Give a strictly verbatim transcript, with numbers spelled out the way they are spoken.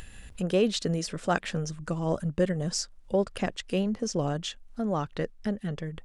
Engaged in these reflections of gall and bitterness, old Ketch gained his lodge, unlocked it, and entered.